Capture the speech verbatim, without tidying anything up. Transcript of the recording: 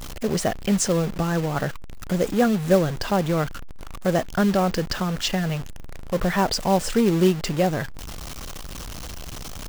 It was that insolent Bywater, or that young villain Todd York, or that undaunted Tom Channing, or perhaps all three leagued together.